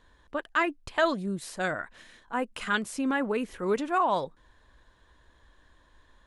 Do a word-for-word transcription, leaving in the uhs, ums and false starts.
But I tell you, sir, I can't see my way through it at all.